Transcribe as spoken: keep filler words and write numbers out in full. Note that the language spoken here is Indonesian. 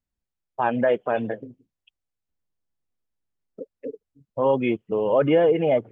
Pandai, pandai. Oh gitu. Oh dia ini ya